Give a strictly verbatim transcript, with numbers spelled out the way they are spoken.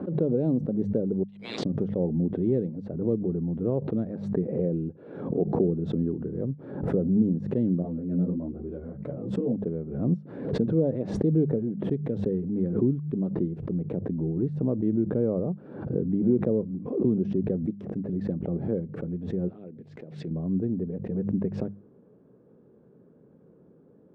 helt överens när vi ställde vårt förslag mot regeringen. Så det var både Moderaterna, S D, L och K D som gjorde det för att minska invandringen när de andra ville öka. Så långt är vi överens. Sen tror jag S D brukar uttrycka sig mer ultimativt och mer kategoriskt än vad vi brukar göra. Vi brukar understryka vikten till exempel av högkvalificerad arbetskraftsinvandring. Det vet jag vet inte exakt